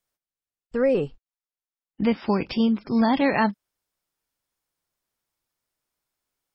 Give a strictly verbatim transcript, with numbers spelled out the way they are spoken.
three. The fourteenth letter of